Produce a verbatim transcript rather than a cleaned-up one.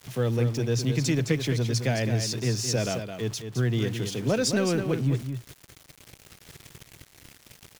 for a link for a to link this. To and you can see the pictures of this guy and his, his, his setup. setup. It's, it's pretty interesting. interesting. Let us know, Let us know what, what you...